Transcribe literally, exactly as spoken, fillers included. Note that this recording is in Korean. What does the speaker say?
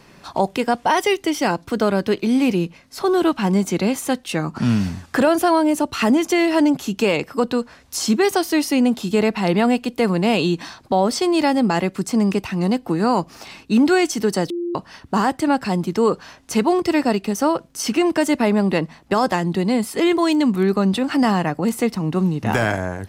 어깨가 빠질 듯이 아프더라도 일일이 손으로 바느질을 했었죠. 음. 그런 상황에서 바느질하는 기계, 그것도 집에서 쓸 수 있는 기계를 발명했기 때문에 이 머신이라는 말을 붙이는 게 당연했고요. 인도의 지도자죠. 마하트마 간디도 재봉틀을 가리켜서 지금까지 발명된 몇 안 되는 쓸모있는 물건 중 하나라고 했을 정도입니다. 네,